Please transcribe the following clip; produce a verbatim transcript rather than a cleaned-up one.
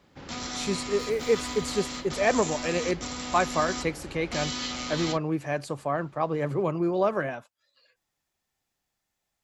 She's it, it's it's just it's admirable, and it, it by far takes the cake on everyone we've had so far, and probably everyone we will ever have.